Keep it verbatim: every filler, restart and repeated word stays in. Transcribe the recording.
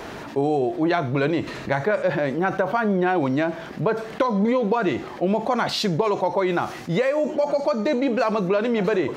Oh, uya gbleni gake nyatefa nya wonya be togbiwo gbode o mo kona shigbolo koko yina ye wo kpokoko de bibla me gbleni mi be de